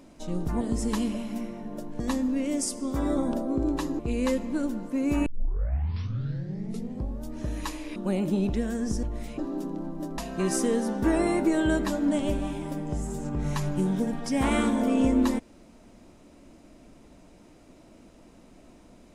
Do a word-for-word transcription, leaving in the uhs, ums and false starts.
She was here and respond. It will be when he does. He says, babe, you look a mess. You look down in the